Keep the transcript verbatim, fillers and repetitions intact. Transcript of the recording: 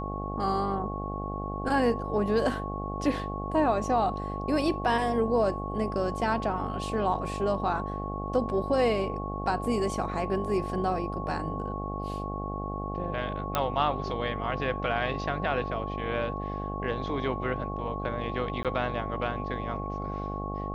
啊，那我觉得这个太好笑了，因为一般如果那个家长是老师的话，都不会把自己的小孩跟自己分到一个班的。对，那我妈无所谓嘛，而且本来乡下的小学人数就不是很多，可能也就一个班两个班这个样子。